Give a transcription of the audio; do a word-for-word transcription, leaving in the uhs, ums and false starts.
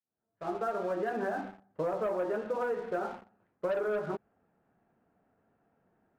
शानदार वजन है, थोड़ा सा वजन तो है इसका, पर हम